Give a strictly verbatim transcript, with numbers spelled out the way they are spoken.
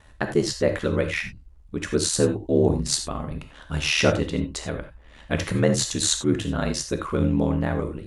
At this declaration, which was so awe-inspiring, I shuddered in terror, and commenced to scrutinize the crone more narrowly.